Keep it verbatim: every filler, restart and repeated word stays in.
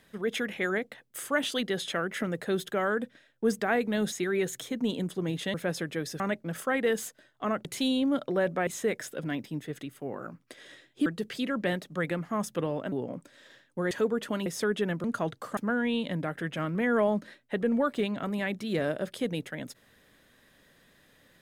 Richard Herrick, freshly discharged from the Coast Guard, was diagnosed serious kidney inflammation, Professor Joseph chronic nephritis, on a team led by sixth of nineteen fifty-four. He went to Peter Bent Brigham Hospital and School, where October twentieth surgeon in Britain called Chris Murray and Doctor John Merrill had been working on the idea of kidney transplant.